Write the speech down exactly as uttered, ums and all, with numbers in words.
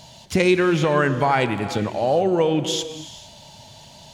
Taters are invited. It's an all roads